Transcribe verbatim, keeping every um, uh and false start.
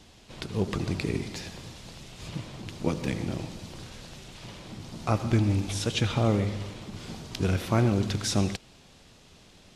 to open the gate. What they know. I've been in such a hurry that I finally took some time